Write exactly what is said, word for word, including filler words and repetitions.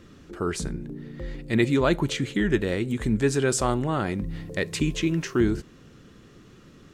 person. And if you like what you hear today, you can visit us online at teaching truth